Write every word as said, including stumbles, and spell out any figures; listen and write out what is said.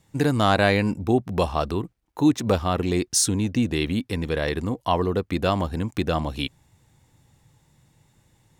രവീന്ദ്ര നാരായൺ ഭൂപ് ബഹാദൂർ, കൂച്ച് ബെഹാറിലെ സുനിതി ദേവി എന്നിവരായിരുന്നു അവളുടെ പിതാമഹനും പിതാമഹിയും.